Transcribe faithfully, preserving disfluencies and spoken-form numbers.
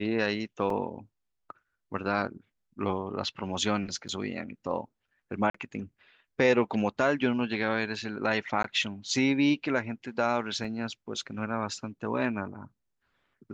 y ahí todo, ¿verdad? Lo- las promociones que subían y todo, el marketing. Pero como tal, yo no llegué a ver ese live action. Sí vi que la gente daba reseñas, pues que no era bastante buena la,